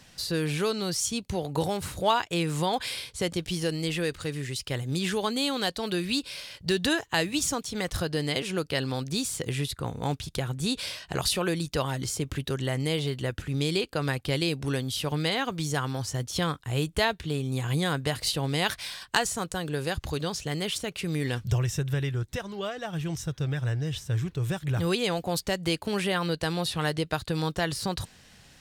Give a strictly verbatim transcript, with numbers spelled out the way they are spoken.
Ce jaune aussi pour grand froid et vent. Cet épisode neigeux est prévu jusqu'à la mi-journée. On attend de, huit, de deux à huit centimètres de neige, localement dix jusqu'en en Picardie. Alors sur le littoral, c'est plutôt de la neige et de la pluie mêlée, comme à Calais et Boulogne-sur-Mer. Bizarrement, ça tient à Étaples et il n'y a rien à Berck-sur-Mer. À Saint-Inglevert, prudence, la neige s'accumule. Dans les sept vallées de Ternois et la région de Saint-Omer, la neige s'ajoute au verglas. Oui, et on constate des congères, notamment sur la départementale centre.